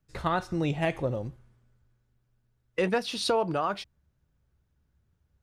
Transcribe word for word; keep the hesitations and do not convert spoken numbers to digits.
constantly heckling him. And that's just so obnoxious.